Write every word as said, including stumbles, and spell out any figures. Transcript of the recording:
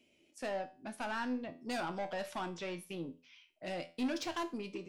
مثلا نه موقع فاندریزینگ اینو چقدر میدید؟